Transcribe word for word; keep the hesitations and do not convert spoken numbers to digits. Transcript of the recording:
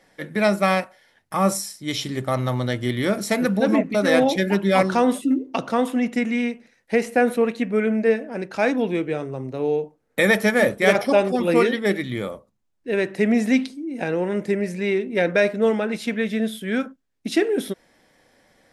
Biraz daha az yeşillik anlamına geliyor. Sen E, de bu Tabii bir noktada, de yani o çevre a- duyarlı. akan su, akan su niteliği HES'ten sonraki bölümde hani kayboluyor bir anlamda o Evet, evet. Yani çok fitriyattan kontrollü dolayı. veriliyor. Evet, temizlik, yani onun temizliği, yani belki normalde içebileceğiniz suyu içemiyorsun.